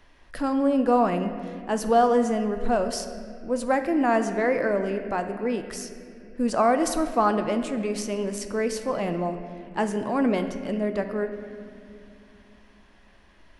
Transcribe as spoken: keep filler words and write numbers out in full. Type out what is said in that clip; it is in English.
Comely going, as well as in repose, was recognized very early by the Greeks, whose artists were fond of introducing this graceful animal as an ornament in their decor.